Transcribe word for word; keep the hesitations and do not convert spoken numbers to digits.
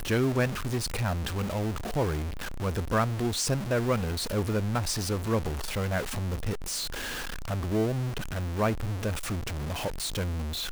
Joe went with his can to an old quarry where the brambles sent their runners over the masses of rubble thrown out from the pits, and warmed and ripened their fruit on the hot stones.